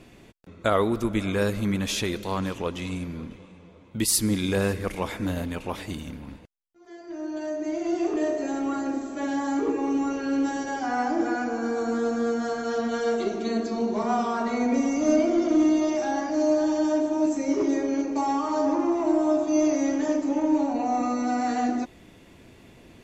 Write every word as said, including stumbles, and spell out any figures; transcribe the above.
أعوذ بالله من الشيطان الرجيم. بسم الله الرحمن الرحيم. الذين توفاهم الملائكة ظالمي أنفسهم قالوا فيم كنتم